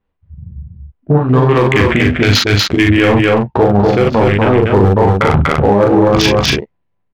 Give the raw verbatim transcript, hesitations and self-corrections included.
Un logro que Phil describió como ser nominado por un Oscar o algo así.